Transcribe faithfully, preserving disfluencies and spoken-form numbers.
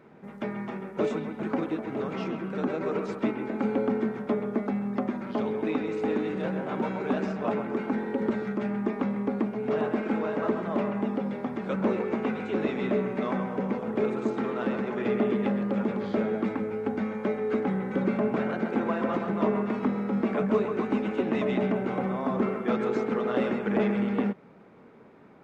Осень приходит ночью, когда город спит. Желтые листья летят на мокрый асфальт. Мы открываем окно. Какой удивительный вид, но без струна и времени нет, как жаль. Мы открываем окно. Какой удивительный вид, но без струна и времени.